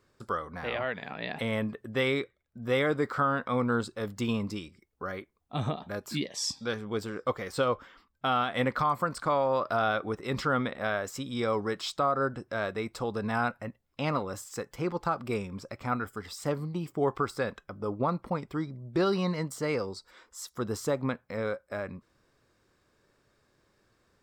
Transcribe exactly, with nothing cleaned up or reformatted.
Hasbro now. They are now, yeah. And they they are the current owners of D and D, right? Uh-huh. That's yes. The Wizard. Okay, so uh, in a conference call uh, with interim uh, C E O Rich Stoddard, uh, they told an, an analysts that tabletop games accounted for seventy-four percent of the one point three billion dollars in sales for the segment. Uh, and